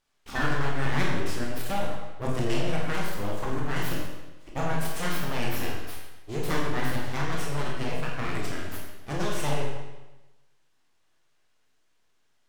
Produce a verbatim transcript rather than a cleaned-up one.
Found among the items in the store was the name of the hospital from the resident. It was just the way it sounds. You tell the resident how much you want to pay for car insurance, and they'll say,